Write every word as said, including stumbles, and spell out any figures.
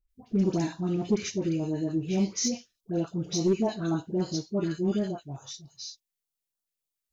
obtindrà el mateix període de vigència que la concedida a l'empresa operadora de costes.